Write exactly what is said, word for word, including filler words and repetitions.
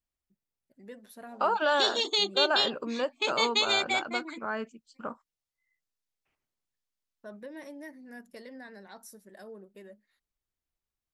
البيض بصراحة اه، بحب. لا لا لا، الاومليت اه بقى لا باكله عادي بصراحة. طب بما ان احنا اتكلمنا عن العطس في الاول وكده،